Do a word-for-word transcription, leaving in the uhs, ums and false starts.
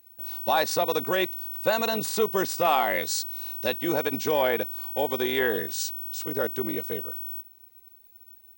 by some of the great feminine superstars that you have enjoyed over the years. Sweetheart, do me a favor.